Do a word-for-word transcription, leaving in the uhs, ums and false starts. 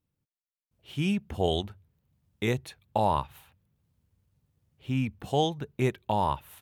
He pulled it off. He pulled it off.